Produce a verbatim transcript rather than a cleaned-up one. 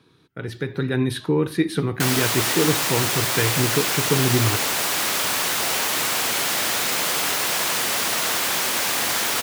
Rispetto agli anni scorsi sono cambiati sia lo sponsor tecnico che quello di marca.